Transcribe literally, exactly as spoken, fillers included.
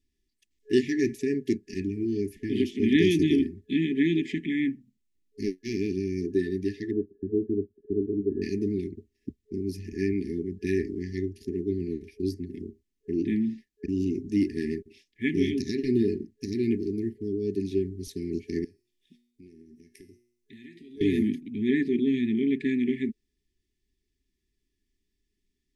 اي حاجه فاهم تبقى اللي هي فيها نشاط جسدي رياضة يعني. اه رياضة بشكل عام. اه اه اه اه، ده يعني دي حاجه بتخرجه بتخرج البني ادم لو لو زهقان او متضايق، وهي حاجه بتخرجه من الحزن او ال- تمام. الضيقه يعني. حلو يعني أوي. تعالى ن- تعالى نبقى نروح مع بعض الجيم مثلا ولا حاجه كده. يا ريت والله، ايه يا ريت والله. انا بقول لك يعني الواحد